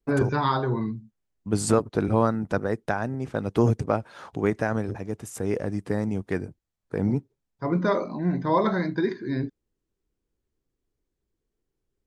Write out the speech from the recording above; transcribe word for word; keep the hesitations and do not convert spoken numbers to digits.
تهت. عليهم. بالظبط، اللي هو انت بعدت عني فانا تهت بقى، وبقيت اعمل الحاجات السيئة دي تاني وكده. فاهمني؟ طب انت، مم، طب اقول لك، انت ليك يعني